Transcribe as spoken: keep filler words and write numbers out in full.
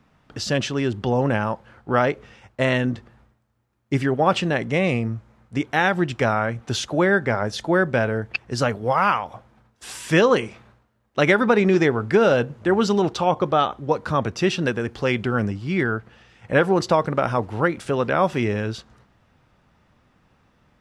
essentially is blown out, right? And if you're watching that game, the average guy, the square guy, square better, is like, wow, Philly. Like, everybody knew they were good. There was a little talk about what competition that they played during the year, and everyone's talking about how great Philadelphia is.